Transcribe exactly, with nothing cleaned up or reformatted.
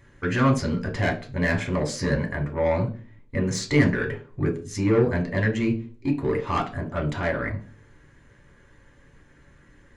Johnson attacked the national sin and wrong in the Standard with zeal and energy equally hot and untiring.